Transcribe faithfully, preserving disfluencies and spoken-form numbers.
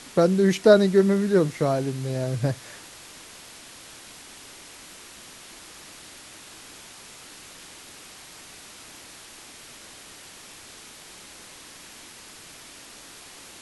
Ben de üç tane gömebiliyorum şu halimle yani.